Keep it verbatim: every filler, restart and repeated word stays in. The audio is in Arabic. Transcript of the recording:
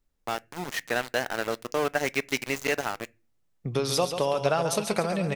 ما عندوش الكلام ده. انا لو التطور ده هيجيب لي جنيه زياده هعمله. بالظبط. اه ده انا وصلت كمان ان